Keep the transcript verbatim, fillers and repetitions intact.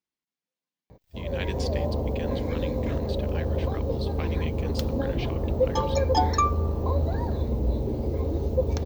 The United States begins running guns to Irish rebels fighting against the British occupiers.